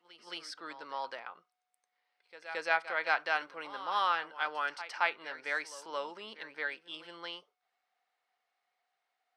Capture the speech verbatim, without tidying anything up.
completely screwed them all down. Because after I got done putting them on, I wanted to tighten them very slowly and very evenly.